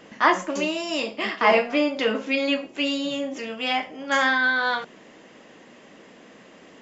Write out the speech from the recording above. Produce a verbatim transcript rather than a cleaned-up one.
Ask okay. me. Okay. I've been to Philippines, Vietnam.